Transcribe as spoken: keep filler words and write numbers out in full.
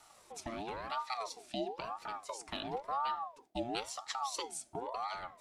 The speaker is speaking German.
Zwei Jahre Philosophie bei Franziskaner Konvent in Massachusetts. Wow.